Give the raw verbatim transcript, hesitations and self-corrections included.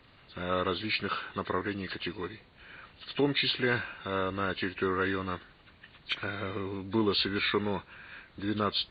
различных направлений и категорий. В том числе на территории района было совершено двенадцать